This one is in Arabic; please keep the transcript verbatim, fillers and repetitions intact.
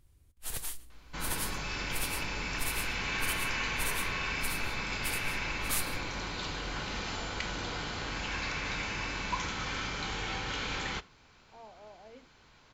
اه اه اي